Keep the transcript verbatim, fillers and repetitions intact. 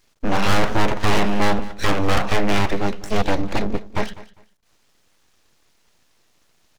наһаа буорбаһыннаан ымма эмиэригэт иирэн кэлбиппэр